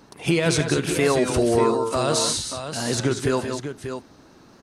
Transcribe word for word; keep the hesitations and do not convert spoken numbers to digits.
He has a good feel for us. Uh, has a good feel.